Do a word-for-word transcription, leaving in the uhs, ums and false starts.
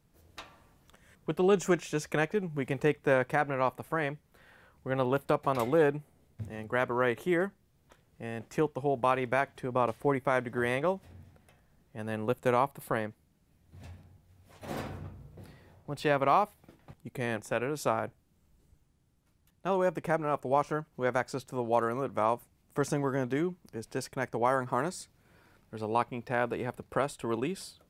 With the lid switch disconnected, we can take the cabinet off the frame. We're going to lift up on the lid and grab it right here and tilt the whole body back to about a forty-five degree angle and then lift it off the frame. Once you have it off, you can set it aside. Now that we have the cabinet off the washer, we have access to the water inlet valve. First thing we're going to do is disconnect the wiring harness. There's a locking tab that you have to press to release.